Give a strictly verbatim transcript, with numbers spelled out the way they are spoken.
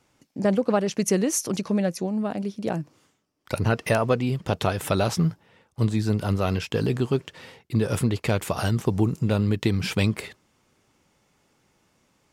Dann Lucke war der Spezialist und die Kombination war eigentlich ideal. Dann hat er aber die Partei verlassen und Sie sind an seine Stelle gerückt, in der Öffentlichkeit vor allem verbunden dann mit dem Schwenk